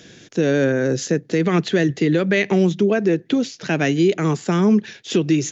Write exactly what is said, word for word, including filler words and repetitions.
euh, cette éventualité-là, ben, on se doit de tous travailler ensemble sur des